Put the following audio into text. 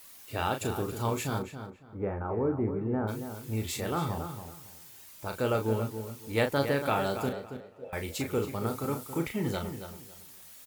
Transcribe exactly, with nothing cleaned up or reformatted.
ह्या चतुर्थांशांत येणावळ देंविल्ल्यान निर्शेलां हांव. ताका लागून येता त्या काळांतय गाडयेची कल्पना करप कठीण जालां.